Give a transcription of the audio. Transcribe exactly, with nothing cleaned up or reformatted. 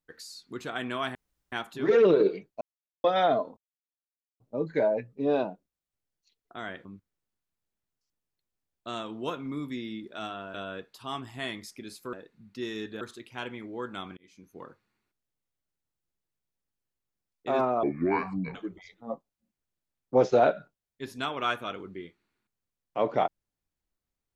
which I know I have to. Really? Wow. Okay. Yeah. All right. Uh, what movie uh, uh, Tom Hanks get his first did first Academy Award nomination for? It uh, is, what's that? It's not what I thought it would be. Okay.